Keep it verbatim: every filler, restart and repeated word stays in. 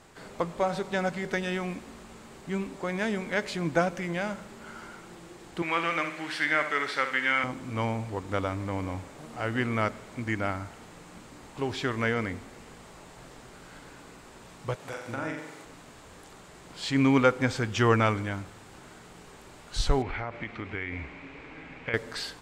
Pagpasok niya, nakita niya yung, yung, kanya, yung ex, yung dati niya. Tumalon ang puso niya, pero sabi niya, no, wag na lang, no, no. I will not, hindi na. Closure na yun eh. But that night, sinulat niya sa journal niya, so happy today, ex.